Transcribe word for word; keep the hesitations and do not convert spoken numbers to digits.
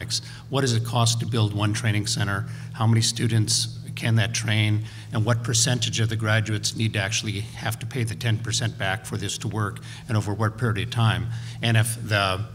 What does it cost to build one training center? How many students can that train? And what percentage of the graduates need to actually have to pay the ten percent back for this to work, and over what period of time? And if the